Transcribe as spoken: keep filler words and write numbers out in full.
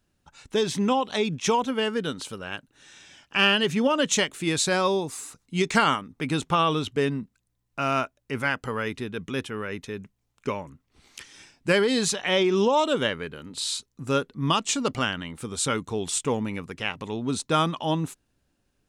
There's not a jot of evidence for that. And if you want to check for yourself, you can't, because Parler's been uh, evaporated, obliterated, gone. There is a lot of evidence that much of the planning for the so-called storming of the Capitol was done on